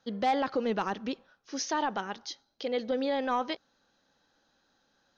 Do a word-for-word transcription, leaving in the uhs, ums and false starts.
Bella come Barbie fu Sarah Barge, che nel duemilanove